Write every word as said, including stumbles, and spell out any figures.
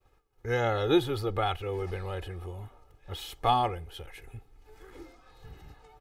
Yeah, this is the battle we've been waiting for. A sparring session.